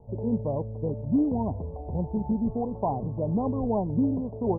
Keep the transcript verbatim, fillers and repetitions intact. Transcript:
info that you want. M C T V forty-five is the number one media source.